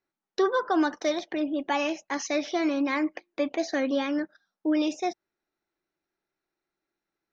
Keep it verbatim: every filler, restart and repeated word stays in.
Tuvo como actores principales a Sergio Renán, Pepe Soriano, Ulises Fernández y Manuel González.